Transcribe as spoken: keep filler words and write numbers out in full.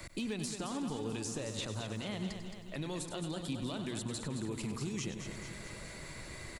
Even Stamboul, it is said, shall have an end, and the most unlucky blunders must come to a conclusion.